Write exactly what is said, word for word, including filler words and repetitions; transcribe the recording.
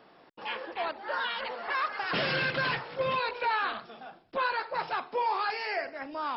Foda! Foda! Para com essa porra aí, meu irmão!